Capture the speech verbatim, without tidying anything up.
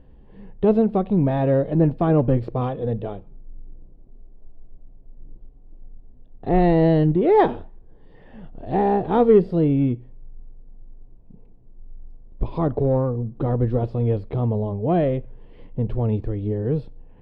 Doesn't fucking matter. And then final big spot, and then done. And yeah, uh, obviously, hardcore garbage wrestling has come a long way in twenty-three years.